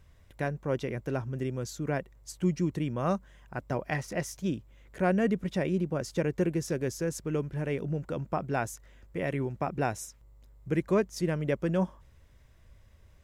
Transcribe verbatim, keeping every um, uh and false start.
projek yang telah menerima surat setuju terima atau S S T kerana dipercayai dibuat secara tergesa-gesa sebelum Pilihan Raya Umum ke empat belas P R U empat belas. Berikut sidang media penuh